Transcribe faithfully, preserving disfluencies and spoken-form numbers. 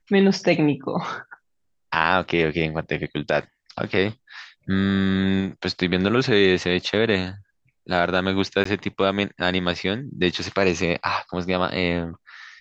menos técnico. Ah, ok, ok, en cuanto a dificultad. Ok. Mm, pues estoy viéndolo, se, ve- se ve chévere. La verdad me gusta ese tipo de ami- animación. De hecho, se parece. Ah, ¿cómo se llama?